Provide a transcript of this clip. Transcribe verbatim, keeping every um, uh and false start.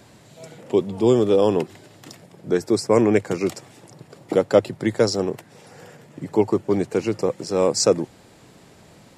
pod dojmu da ono, da je to stvarno neka žrtva. Kak je prikazano i koliko je podnijeta žrtva za Sadu.